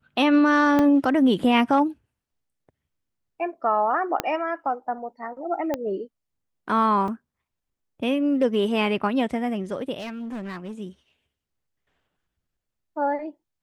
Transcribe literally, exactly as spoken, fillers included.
Em ờ, có được nghỉ hè không? Em có, bọn em à, còn tầm một tháng nữa bọn em được nghỉ. Ờ, thế được nghỉ hè thì có nhiều thời gian rảnh rỗi thì em thường làm cái gì? Thôi,